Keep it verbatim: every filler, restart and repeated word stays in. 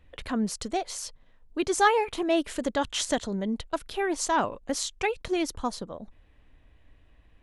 It comes to this. We desire to make for the Dutch settlement of Curaçao as straightly as possible.